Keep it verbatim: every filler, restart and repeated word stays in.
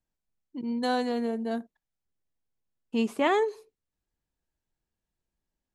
No, no, no, no. Cristian,